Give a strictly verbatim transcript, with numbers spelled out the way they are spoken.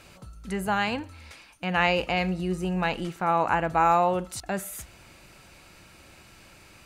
design, and I am using my e-file at about a